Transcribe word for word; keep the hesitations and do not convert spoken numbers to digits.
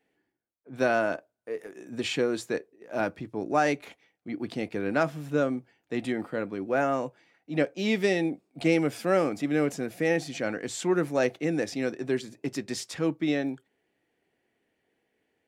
the the shows that uh, people like. We we can't get enough of them. They do incredibly well. You know, even Game of Thrones, even though it's in the fantasy genre, is sort of like in this. You know, there's it's a dystopian